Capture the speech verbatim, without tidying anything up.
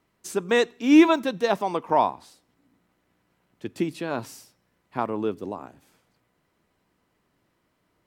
submit even to death on the cross to teach us how to live the life.